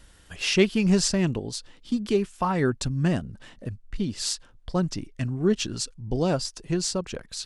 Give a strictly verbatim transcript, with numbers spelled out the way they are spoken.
By shaking his sandals, he gave fire to men, and peace, plenty, and riches blessed his subjects.